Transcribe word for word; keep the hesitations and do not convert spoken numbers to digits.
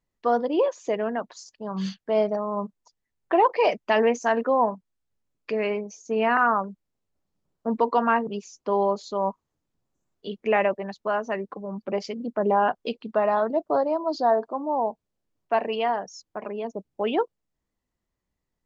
Podría ser una opción, pero creo que tal vez algo que sea un poco más vistoso y claro que nos pueda salir como un precio equipala- equiparable, podríamos dar como parrilladas, parrillas de pollo.